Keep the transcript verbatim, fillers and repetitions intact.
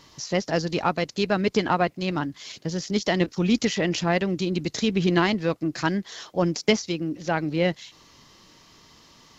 fest, also die Arbeitgeber mit den Arbeitnehmern. Das ist nicht eine politische Entscheidung, die in die Betriebe hineinwirken kann. Und deswegen sagen wir,